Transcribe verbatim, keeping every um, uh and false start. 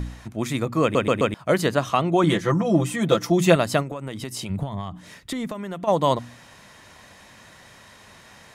不是一个个例，个例，而且在韩国也是陆续的出现了相关的一些情况啊。这一方面的报道呢。